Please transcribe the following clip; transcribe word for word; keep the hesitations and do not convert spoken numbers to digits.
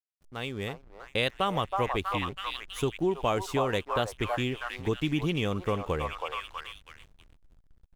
স্নায়ুৱে এটা মাত্ৰ পেশী, চকুৰ পাৰ্শ্বীয় ৰেক্টাছ পেশীৰ গতিবিধি নিয়ন্ত্ৰণ কৰে।